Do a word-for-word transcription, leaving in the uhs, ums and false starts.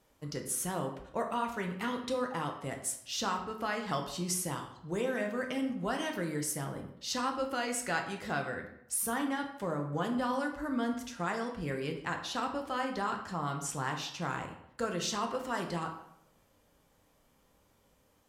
soap, or offering outdoor outfits, Shopify helps you sell. Wherever and whatever you're selling, Shopify's got you covered. Sign up for a one dollar per month trial period at shopify.com slash try. Go to Shopify.